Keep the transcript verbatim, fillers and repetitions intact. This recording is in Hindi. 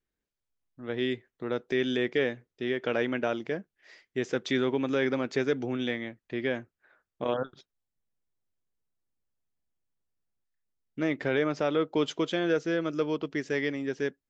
वही, थोड़ा तेल लेके, ठीक है, कढ़ाई में डाल के ये सब चीज़ों को मतलब एकदम अच्छे से भून लेंगे, ठीक है। और नहीं, खड़े मसालों कुछ कुछ हैं जैसे, मतलब वो तो पीसेंगे नहीं, जैसे